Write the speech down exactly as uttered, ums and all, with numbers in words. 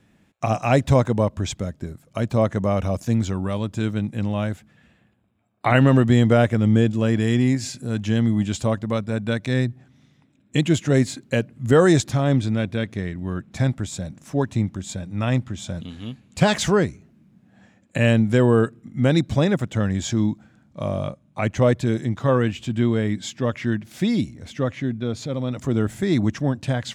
Uh, I talk about perspective. I talk about how things are relative in, in life. I remember being back in the mid, late eighties, uh, Jim, we just talked about that decade. Interest rates at various times in that decade were ten percent, fourteen percent, nine percent, mm-hmm. tax-free. And there were many plaintiff attorneys who uh, I tried to encourage to do a structured fee, a structured uh, settlement for their fee, which weren't tax